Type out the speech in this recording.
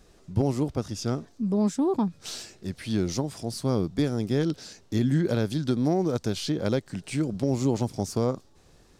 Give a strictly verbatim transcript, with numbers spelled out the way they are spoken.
Bonjour Patricia. Bonjour. Et puis Jean-François Béringuel, élu à la ville de Mende, attaché à la culture. Bonjour Jean-François.